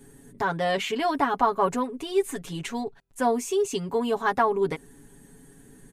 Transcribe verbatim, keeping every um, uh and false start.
党的十六大报告中第一次提出走新型工业化道路的